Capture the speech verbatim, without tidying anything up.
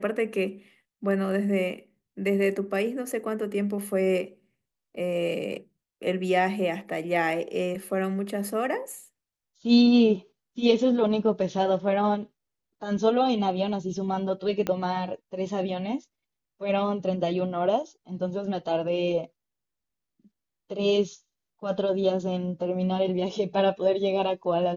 Aparte que, bueno, desde, desde tu país no sé cuánto tiempo fue eh, el viaje hasta allá. Eh, eh, ¿fueron muchas horas? Sí, sí, eso es lo único pesado. Fueron tan solo en avión, así sumando, tuve que tomar tres aviones, fueron treinta y una horas, entonces me tardé tres, cuatro días en terminar el viaje para poder llegar a Kuala